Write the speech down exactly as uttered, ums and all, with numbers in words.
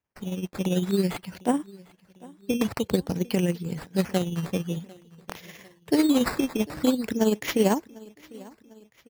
και δικαιολογίες και αυτά, είναι αυτό που είπα, δικαιολογίες, δεν θέλει να φεύγει. Το ίδιο ισχύει για τη φίλη με την Αλεξία,